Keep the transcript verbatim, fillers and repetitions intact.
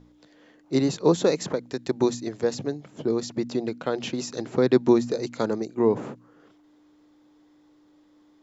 It is also expected to boost investment flows between the countries and further boost their economic growth.